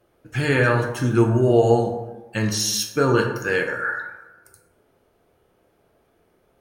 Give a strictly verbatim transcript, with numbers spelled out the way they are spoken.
the pail to the wall and spill it there.